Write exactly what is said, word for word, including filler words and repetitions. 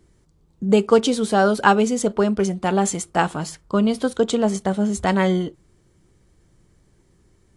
de coches usados a veces se pueden presentar las estafas. Con estos coches las estafas están al